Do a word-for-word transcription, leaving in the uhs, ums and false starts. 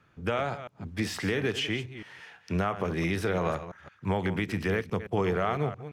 da bi sljedeći napadi Izraela mogli biti direktno po Iranu